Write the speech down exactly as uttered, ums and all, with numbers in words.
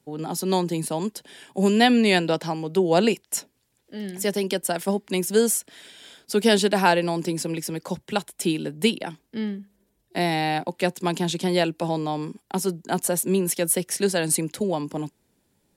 alltså någonting sånt. Och hon nämner ju ändå att han mår dåligt. Mm. Så jag tänker att så här, förhoppningsvis så kanske det här är någonting som liksom är kopplat till det. Mm. Eh, och att man kanske kan hjälpa honom, alltså att så här, minskad sexlust är en symptom på något